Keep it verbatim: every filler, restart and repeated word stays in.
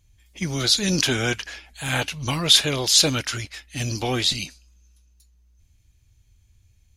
He was interred at Morris Hill Cemetery in Boise.